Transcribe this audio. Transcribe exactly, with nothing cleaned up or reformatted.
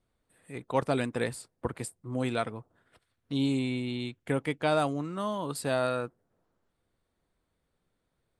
Eh, córtalo en tres, porque es muy largo. Y creo que cada uno, o sea,